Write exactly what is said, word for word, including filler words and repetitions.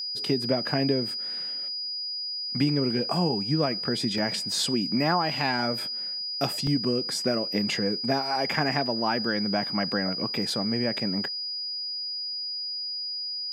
kids about kind of being able to go, oh, you like Percy Jackson, sweet. Now I have a few books that'll interest. That I kind of have a library in the back of my brain. Like, okay, so maybe I can